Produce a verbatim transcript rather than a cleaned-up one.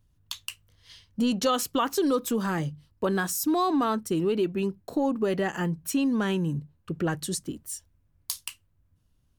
The Jos Plateau no too high, but na small mountain where they bring cold weather and tin mining to Plateau State.